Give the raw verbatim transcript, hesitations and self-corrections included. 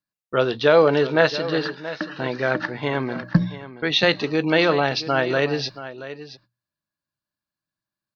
Brother Joe and his messages. Thank God for him, and appreciate the good meal last night, ladies.